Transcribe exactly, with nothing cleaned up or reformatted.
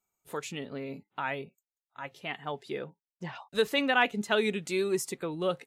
Fortunately, I I can't help you. No. The thing that I can tell you to do is to go look